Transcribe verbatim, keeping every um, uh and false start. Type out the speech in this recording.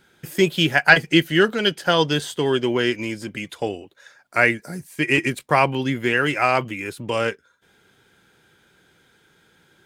I think he. Ha- I, if you're going to tell this story the way it needs to be told, I, I th- it's probably very obvious, but